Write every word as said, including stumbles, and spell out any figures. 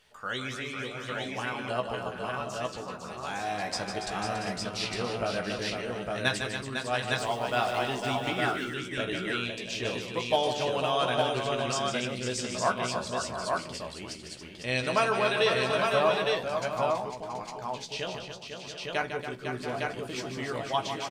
Crazy, you're wound up and wound up and relax, have a good time, and chill about everything. And that's what Coors Light is all about. It is the beer that is made to chill. Football's going on, I know there's going to be some games missing, but Arkansas is missing, Arkansas this week. And no matter what it is, no matter what it is, college chilling. Gotta go to the Coors Light, gotta go fish for beer and watch it.